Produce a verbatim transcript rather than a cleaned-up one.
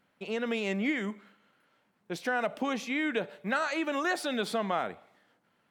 enemy in you that's trying to push you to not even listen to somebody.